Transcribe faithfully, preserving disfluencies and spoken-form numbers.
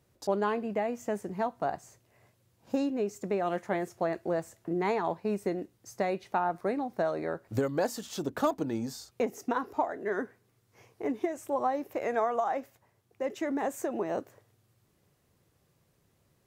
Well, ninety days doesn't help us. He needs to be on a transplant list now. He's in stage five renal failure. Their message to the companies: it's my partner in his life and our life that you're messing with.